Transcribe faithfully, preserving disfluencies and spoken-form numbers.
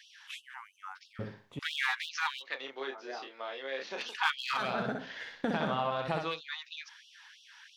因为我肯定不会执行嘛，因为太麻烦了，太麻烦了。他说你们一定